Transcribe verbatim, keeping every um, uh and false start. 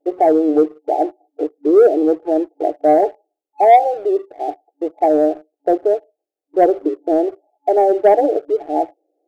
deciding which job to pursue and which one to let go. All of these tasks require focus, dedication, and are better if you have